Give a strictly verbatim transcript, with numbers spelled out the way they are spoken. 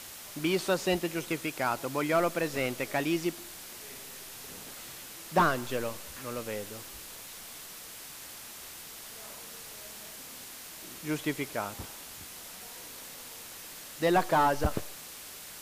Bisto assente giustificato. Bogliolo presente. Calisi. D'Angelo. Non lo vedo. Giustificato. Della Casa.